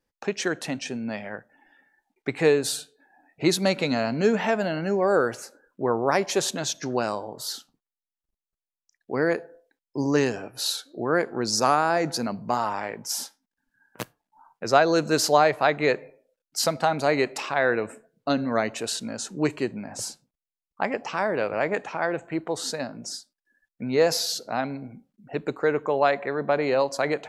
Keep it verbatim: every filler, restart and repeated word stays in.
Put your attention there, because He's making a new heaven and a new earth where righteousness dwells, where it lives, where it resides and abides. As I live this life, I get, sometimes I get tired of unrighteousness, wickedness. I get tired of it. I get tired of people's sins. And yes, I'm hypocritical like everybody else. I get